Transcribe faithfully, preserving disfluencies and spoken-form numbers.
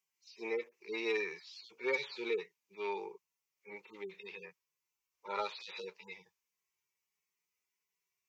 सुले ये सुप्रिया सुले जो उनकी बेटी है, महाराष्ट्र से आती है।